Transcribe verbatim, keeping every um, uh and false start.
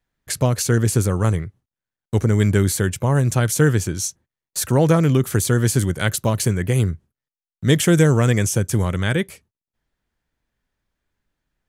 Xbox services are running. Open a Windows search bar and type services. Scroll down and look for services with Xbox in the game. Make sure they're running and set to automatic.